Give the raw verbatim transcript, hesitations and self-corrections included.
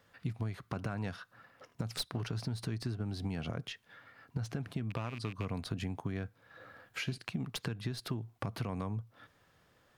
i w moich badaniach nad współczesnym stoicyzmem zmierzać. Następnie bardzo gorąco dziękuję wszystkim czterdziestu patronom